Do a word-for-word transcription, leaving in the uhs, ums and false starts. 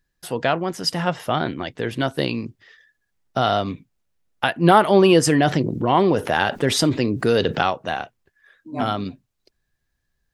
Well, God wants us to have fun. Like there's nothing, um, I, not only is there nothing wrong with that, there's something good about that. Yeah. Um,